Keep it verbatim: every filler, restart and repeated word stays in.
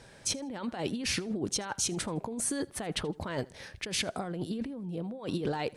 一千两百一十五家新创公司在筹款，这是二零一六年末以来